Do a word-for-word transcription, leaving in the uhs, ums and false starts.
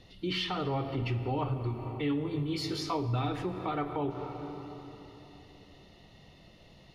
E xarope de bordo é um início saudável para qualquer